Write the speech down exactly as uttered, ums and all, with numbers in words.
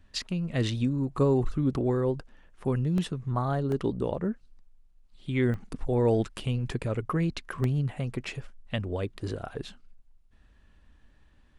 asking as you go through the world for news of my little daughter?" Here the poor old king took out a great green handkerchief and wiped his eyes.